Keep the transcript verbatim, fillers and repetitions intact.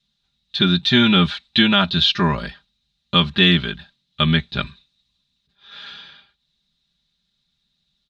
To the tune of Do Not Destroy, of David, a Miktam.